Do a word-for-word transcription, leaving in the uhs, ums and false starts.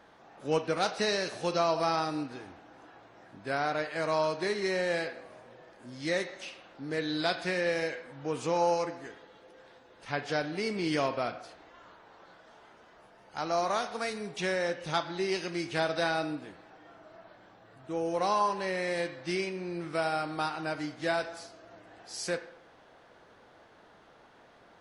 قدرت خداوند در اراده یک ملت بزرگ تجلی می‌یابد. علی‌رغم اینکه تبلیغ می‌کردند دوران دین و معنویت سپ